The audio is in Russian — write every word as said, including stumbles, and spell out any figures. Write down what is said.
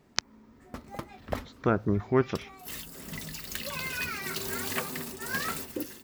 Встать не хочешь?